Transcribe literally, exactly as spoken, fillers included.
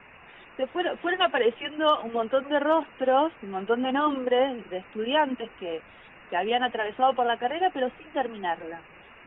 se fueron, fueron apareciendo un montón de rostros, un montón de nombres de estudiantes que, que habían atravesado por la carrera pero sin terminarla.